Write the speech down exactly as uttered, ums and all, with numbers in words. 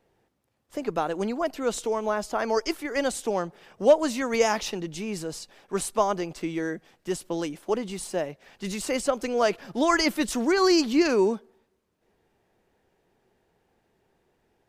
Think about it. When you went through a storm last time, or if you're in a storm, what was your reaction to Jesus responding to your disbelief? What did you say? Did you say something like, Lord, if it's really you,